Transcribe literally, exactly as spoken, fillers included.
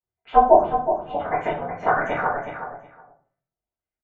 收获收获非常的自由的，最好的最好的最好的最好的。